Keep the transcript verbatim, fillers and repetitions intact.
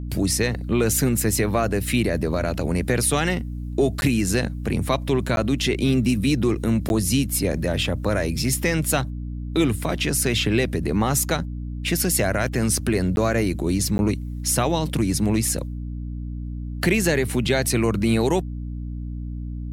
puse, lăsând să se vadă firea adevărată a unei persoane, o criză, prin faptul că aduce individul în poziția de a-și apăra existența, îl face să-și lepede masca și să se arate în splendoarea egoismului sau altruismului său. Criza refugiaților din Europa